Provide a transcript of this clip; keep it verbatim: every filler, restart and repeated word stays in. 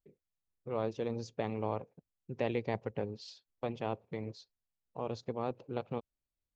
Royal Challengers Bangalore, Delhi Capitals, Punjab Kings और उसके बाद लखनऊ।